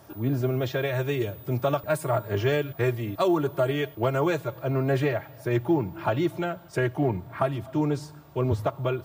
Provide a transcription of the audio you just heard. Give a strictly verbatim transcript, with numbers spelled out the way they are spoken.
ويلزم المشاريع هذه تنطلق أسرع الأجال. هذه أول الطريق، وأنا واثق أن النجاح سيكون حليفنا، سيكون حليف تونس والمستقبل